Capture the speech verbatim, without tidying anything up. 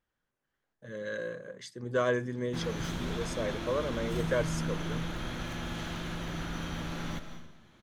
Ee, işte müdahale edilmeye çalışılıyor vesaire falan ama yetersiz kalıyor.